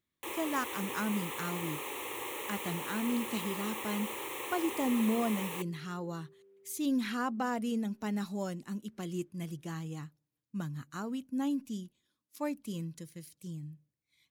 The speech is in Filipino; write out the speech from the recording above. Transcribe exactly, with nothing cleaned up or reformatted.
Galak ang aming awit, at ang aming kahirapan, palitan mo ng ginhawa, singhaba rin ng panahon ang ipalit na ligaya. Mga awit ninety, fourteen to fifteen.